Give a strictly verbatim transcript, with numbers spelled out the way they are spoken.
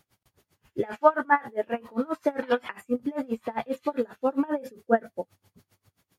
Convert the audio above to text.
La forma de reconocerlos a simple vista es por la forma de su cuerpo.